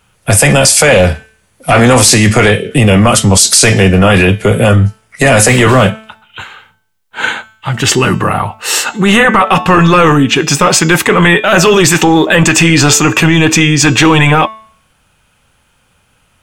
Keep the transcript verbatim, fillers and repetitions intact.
I think that's fair. I mean, obviously you put it, you know, much more succinctly than I did, but um, yeah, I think you're right. I'm just lowbrow. We hear about Upper and Lower Egypt. Is that significant? I mean, as all these little entities or sort of communities are joining up,